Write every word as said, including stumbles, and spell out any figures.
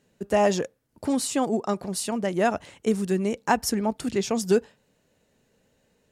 sabotage conscient ou inconscient d'ailleurs, et vous donner absolument toutes les chances de